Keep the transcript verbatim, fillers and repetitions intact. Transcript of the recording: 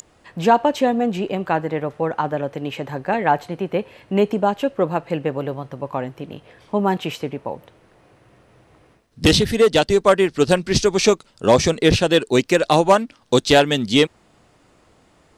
JaPa chairman G M কাদেরের ওপর আদালতের নিষেধাজ্ঞা রাজনীতিতে নেতিবাচক প্রভাব ফেলবে বলে মন্তব্য করেন তিনি। হুমায়ুন চিশতির রিপোর্ট। দেশে ফিরে জাতীয় পার্টির প্রধান পৃষ্ঠপোষক রওশন এরশাদের ঐক্যের আহ্বান ও চেয়ারম্যান জি এম